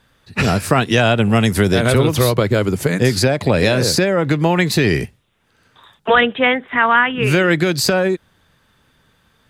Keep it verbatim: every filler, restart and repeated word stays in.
you know, front yard and running through their and tulips. And throw it back over the fence. Exactly. Yeah. Uh, Sarah, good morning to you. Morning, gents. How are you? Very good. So,